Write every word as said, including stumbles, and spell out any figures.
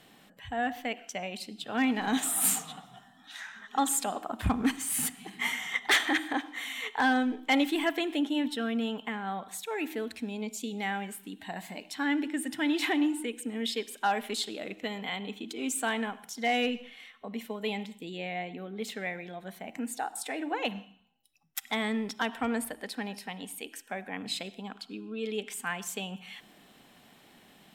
Perfect day to join us. I'll stop, I promise. um, and if you have been thinking of joining our story-filled community, now is the perfect time because the twenty twenty-six memberships are officially open, and if you do sign up today or before the end of the year, your literary love affair can start straight away. And I promise that the twenty twenty-six program is shaping up to be really exciting.